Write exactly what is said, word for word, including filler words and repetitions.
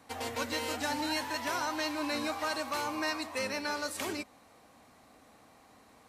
ਉਹ ਜੇ ਤੂੰ ਜਾਨੀ ਤੇ ਜਾ ਮੈਨੂੰ ਨਹੀਂ ਪਰਵਾਹ ਮੈਂ ਵੀ ਤੇਰੇ ਨਾਲ ਸੋਹਣੀ